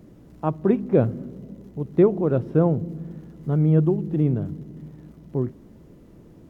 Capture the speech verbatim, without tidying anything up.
aplica o teu coração na minha doutrina, porque